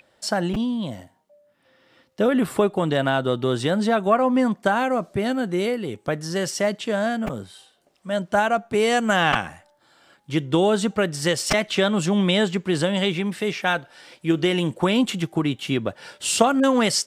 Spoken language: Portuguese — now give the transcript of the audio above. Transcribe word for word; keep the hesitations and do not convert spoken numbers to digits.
essa linha. Então ele foi condenado a doze anos e agora aumentaram a pena dele para dezessete anos. Aumentaram a pena de doze para dezessete anos e um mês de prisão em regime fechado. E o delinquente de Curitiba só não está